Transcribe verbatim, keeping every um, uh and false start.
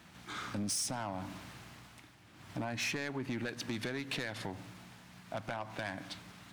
and sour. And I share with you, let's be very careful about that.